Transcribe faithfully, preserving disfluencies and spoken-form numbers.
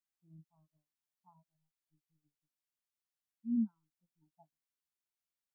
and father, father, and three months with my father.